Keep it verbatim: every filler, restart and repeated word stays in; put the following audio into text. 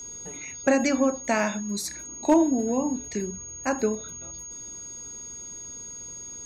para derrotarmos com o outro a dor.